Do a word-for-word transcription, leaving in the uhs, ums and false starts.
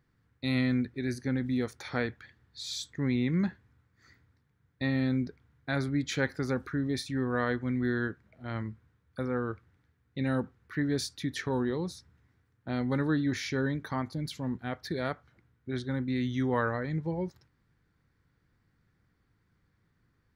and it is going to be of type stream. And as we checked as our previous U R I when we were um, as our in our previous tutorials, uh, whenever you're sharing contents from app to app, there's going to be a U R I involved.